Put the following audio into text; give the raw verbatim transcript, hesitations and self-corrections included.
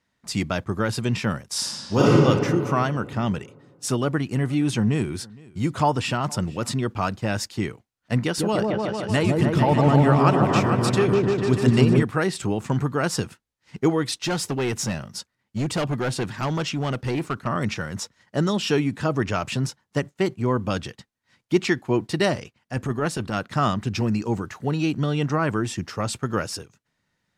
To you by Progressive Insurance. Whether you love true crime or comedy, celebrity interviews or news, you call the shots on what's in your podcast queue. And guess what? Now you can call them on your auto insurance too with the Name Your Price tool from Progressive. It works just the way it sounds. You tell Progressive how much you want to pay for car insurance, and they'll show you coverage options that fit your budget. Get your quote today at Progressive dot com to join the over twenty-eight million drivers who trust Progressive.